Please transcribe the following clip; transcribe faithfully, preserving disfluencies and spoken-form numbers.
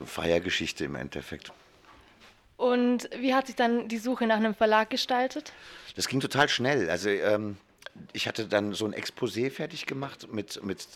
Feiergeschichte im Endeffekt. Und wie hat sich dann die Suche nach einem Verlag gestaltet? Das ging total schnell. Also ähm, ich hatte dann so ein Exposé fertig gemacht mit, mit